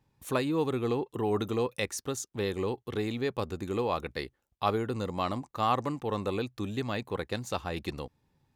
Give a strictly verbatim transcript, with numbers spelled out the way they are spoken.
Fly ഓവറുകളോ റോഡുകളോ express വേകളോ railway പദ്ധതികളോ ആകട്ടെ, അവയുടെ നിർമ്മാണം കാർബൺ പുറന്തള്ളൽ തുല്യമായി കുറയ്ക്കാൻ സഹായിക്കുന്നു.